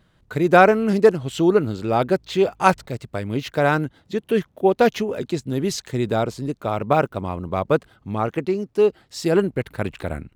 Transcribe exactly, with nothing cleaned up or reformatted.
خٔریٖدارن ہٕنٛدٮ۪ن حصوٗلن ہٕنٛز لاگت چھِ اتھ کتھِ پیمٲئش کران زِ تُہۍ کوتاہ چھِو أکِس نٔوِس خٔریٖدار سٕنٛدِ کارٕبار کماونہٕ باپتھ مارکیٹنگ تہٕ سیلن پٮ۪ٹھ خرچ کران۔